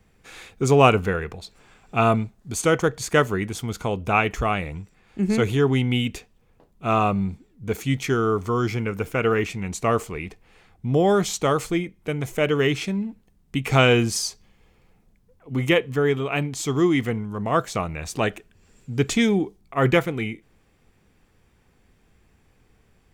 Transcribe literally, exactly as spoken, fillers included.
There's a lot of variables. Um, the Star Trek Discovery, this one was called Die Trying. Mm-hmm. So here we meet um, the future version of the Federation and Starfleet. More Starfleet than the Federation because we get very little, and Saru even remarks on this, like the two are definitely